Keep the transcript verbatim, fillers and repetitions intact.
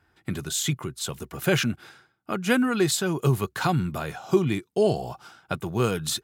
into the secrets of the profession, are generally so overcome by holy awe at the words